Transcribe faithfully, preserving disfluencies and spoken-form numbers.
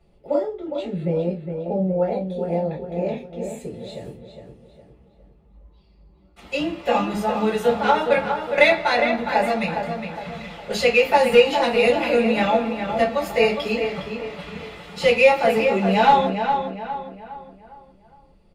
quando tiver como é que ela quer que seja. Então, meus amores, eu estava preparando o casamento. Eu cheguei a fazer em janeiro reunião, até postei aqui. Cheguei a fazer reunião.